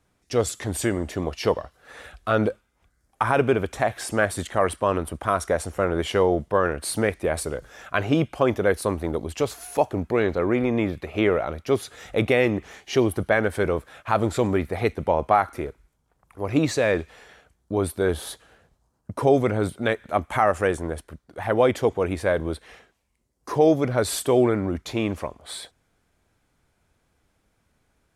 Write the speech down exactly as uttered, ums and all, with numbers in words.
just consuming too much sugar. And I had a bit of a text message correspondence with past guest and friend of the show, Bernard Smith, yesterday, and he pointed out something that was just fucking brilliant. I really needed to hear it, and it just, again, shows the benefit of having somebody to hit the ball back to you. What he said was that COVID has, I'm paraphrasing this, but how I took what he said was, COVID has stolen routine from us.